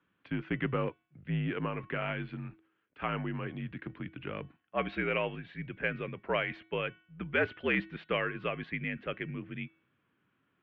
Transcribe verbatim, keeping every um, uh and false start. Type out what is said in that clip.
to think about the amount of guys and time we might need to complete the job. Obviously, that obviously depends on the price, but the best place to start is obviously Nantucket Moving.